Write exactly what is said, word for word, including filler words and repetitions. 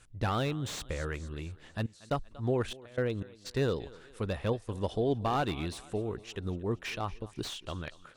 Dine sparingly, and sup more sparingly still, for the health of the whole body is forged in the workshop of the stomach.